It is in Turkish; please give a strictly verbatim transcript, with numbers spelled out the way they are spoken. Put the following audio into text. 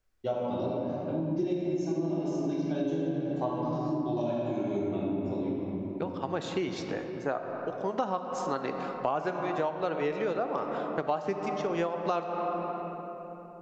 yapmadan. Yani bu direkt insanlar arasındaki bence farklılık olarak görüyorum ben bu konuyu. Yok ama şey işte mesela o konuda haklısın, hani bazen böyle cevaplar veriliyor ama bahsettiğim şey o cevaplar